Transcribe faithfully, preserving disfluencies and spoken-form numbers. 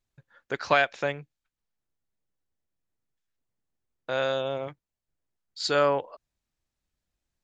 the clap thing. Uh, so